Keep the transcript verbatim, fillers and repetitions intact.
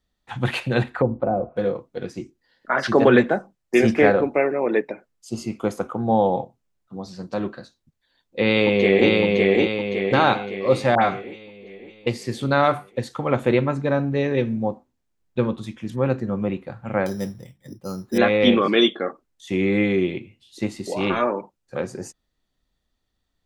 porque no la he comprado, pero, pero sí. Ah, es Sí, con también. boleta. Tienes Sí, que claro. comprar una boleta. Sí, sí, cuesta como, como sesenta lucas. Ok, ok, ok, Eh, nada, o sea, es, es una, es como la feria más grande de, mo- de motociclismo de Latinoamérica, realmente. Entonces, Latinoamérica. sí, sí, sí, sí. Wow. ¿Sabes?